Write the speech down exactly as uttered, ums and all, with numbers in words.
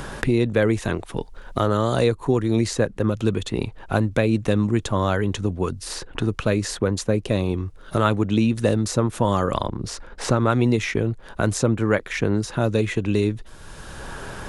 appeared very thankful, and I accordingly set them at liberty, and bade them retire into the woods, to the place whence they came, and I would leave them some firearms, some ammunition, and some directions how they should live.